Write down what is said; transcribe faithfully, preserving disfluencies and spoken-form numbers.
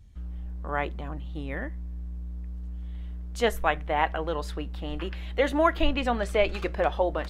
right down here. Just like that, a little sweet candy. There's more candies on the set. You could put a whole bunch